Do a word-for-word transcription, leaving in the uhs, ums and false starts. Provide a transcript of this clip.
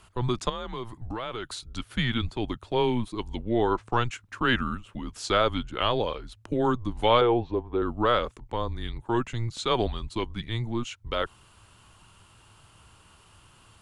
From the time of Braddock's defeat until the close of the war, French traders with savage allies poured the vials of their wrath upon the encroaching settlements of the English back